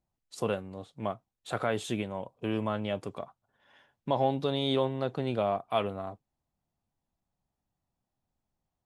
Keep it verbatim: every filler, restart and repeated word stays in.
ソ連の、まあ、社会主義のルーマニアとか、まあ本当にいろんな国があるな